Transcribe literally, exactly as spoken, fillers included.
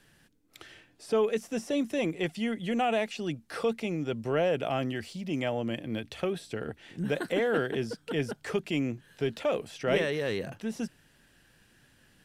So it's the same thing. If you, you're not actually cooking the bread on your heating element in a toaster, the air is is cooking the toast, right? Yeah, yeah, yeah. This is